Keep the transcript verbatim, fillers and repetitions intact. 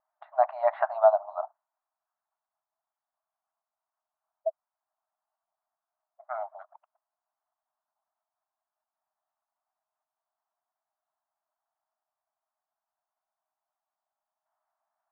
নাকি একসাথেই বাগানগুলো? হুম, হুম।